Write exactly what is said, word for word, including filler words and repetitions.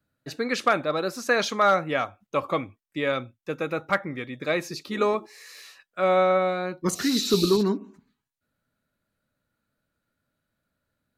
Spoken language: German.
Ich bin gespannt, aber das ist ja schon mal, ja, doch komm, wir, das, das, das packen wir, die dreißig Kilo. Äh, Was kriege ich zur Belohnung?